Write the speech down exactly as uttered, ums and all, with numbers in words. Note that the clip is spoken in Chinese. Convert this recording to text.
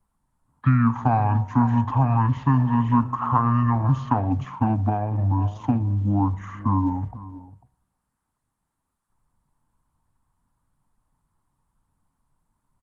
地方，就是他们甚至是开那种小车把我们送过去的。